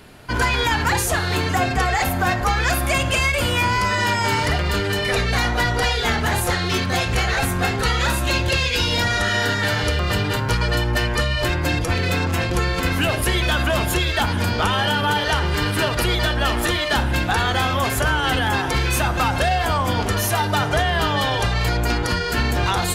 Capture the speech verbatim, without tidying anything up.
Bailaba Samita Caraspa con los que querían. Cantaba, bailaba Samita y Caraspa con los que querían. Florcita, florcita, para bailar. Florcita, florcita, para gozar. Zapateo, zapateo.